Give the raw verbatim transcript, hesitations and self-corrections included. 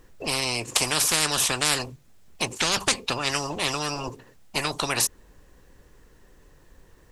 eh, que no sea emocional en todo aspecto, en un, en un, en un comercial.